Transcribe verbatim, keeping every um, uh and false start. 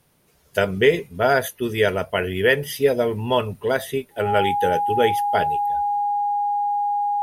També va estudiar la pervivència del món clàssic en la literatura hispànica.